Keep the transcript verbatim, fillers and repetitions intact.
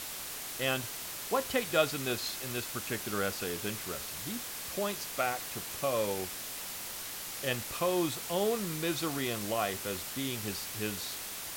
And what Tate does in this in this particular essay is interesting. He points back to Poe and Poe's own misery in life as being his his